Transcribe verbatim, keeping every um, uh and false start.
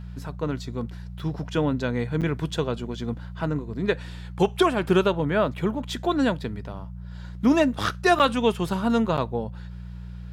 사건을 지금 두 국정원장의 혐의를 붙여가지고 지금 하는 거거든요. 근데 법적으로 잘 들여다보면 결국 직권남용죄입니다. 눈에 확 떼가지고 조사하는 거하고